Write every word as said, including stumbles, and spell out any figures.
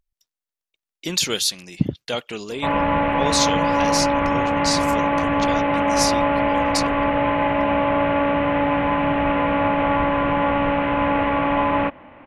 Interestingly, Doctor Lane also has importance for the Punjab and the Sikh community.